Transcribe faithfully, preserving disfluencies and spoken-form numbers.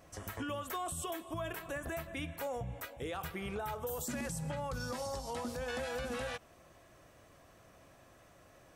Los dos son fuertes de pico y afilados espolones.